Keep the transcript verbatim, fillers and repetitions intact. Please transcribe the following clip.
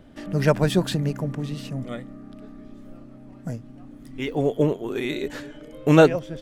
Donc j'ai l'impression que c'est mes compositions. Ouais. Oui. Et on, on, et on a... D'ailleurs, c'est